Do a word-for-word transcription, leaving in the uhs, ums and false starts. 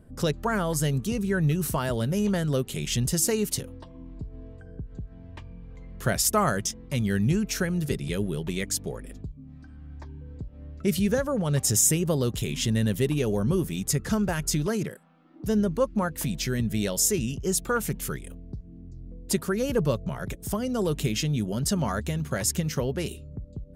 Click Browse and give your new file a name and location to save to. Press Start, and your new trimmed video will be exported. If you've ever wanted to save a location in a video or movie to come back to later, then the bookmark feature in V L C is perfect for you. To create a bookmark, find the location you want to mark and press control B.